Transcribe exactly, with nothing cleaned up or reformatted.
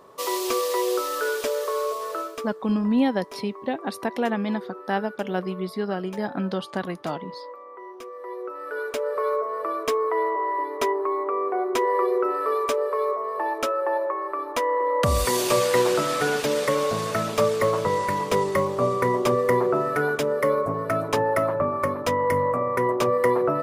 L'economia de Xipre està clarament afectada per la divisió de l'illa en dos territoris.